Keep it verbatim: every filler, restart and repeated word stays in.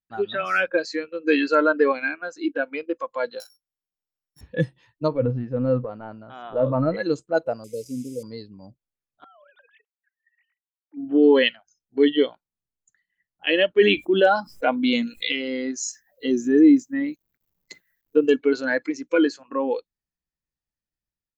escuchado ¿Bananas? una canción donde ellos hablan de bananas y también de papaya. No, pero sí son las bananas. Ah, Las bananas y okey. los plátanos va siendo lo mismo. Bueno, voy yo. Hay una película, también es es de Disney, donde el personaje principal es un robot.